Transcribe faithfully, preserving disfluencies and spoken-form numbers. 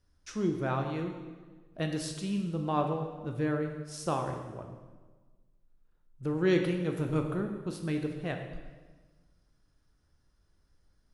true value, and esteem the model the very sorry one. The rigging of the hooker was made of hemp.